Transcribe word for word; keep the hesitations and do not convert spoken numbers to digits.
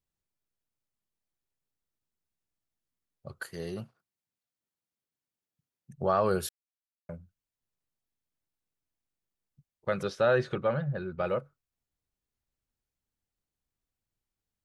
Ok. Wow, ¿cuánto está? Discúlpame, el valor.